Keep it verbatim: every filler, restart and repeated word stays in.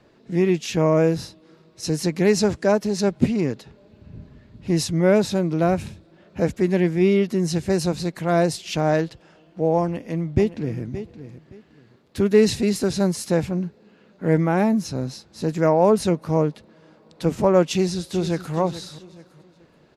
we rejoice that the grace of God has appeared. His mercy and love have been revealed in the face of the Christ child born in Bethlehem. Today's feast of Saint Stephen reminds us that we are also called to follow Jesus to the cross.